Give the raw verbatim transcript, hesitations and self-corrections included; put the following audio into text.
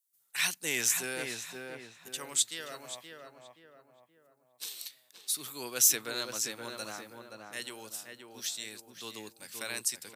Hát nézd, hát nézd, nézd ha most nyilván, most nyilván, most nyilván, szurkoló beszélben nem azért mondanám, mondanám egy ót, Husnyért, Dodót, meg Ferencit,